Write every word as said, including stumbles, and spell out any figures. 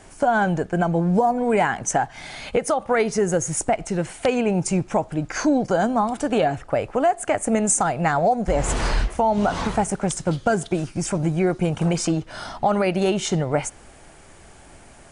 confirmed at the number one reactor. Its operators are suspected of failing to properly cool them after the earthquake. Well, let's get some insight now on this from Professor Christopher Busby, who's from the European Committee on Radiation Risk.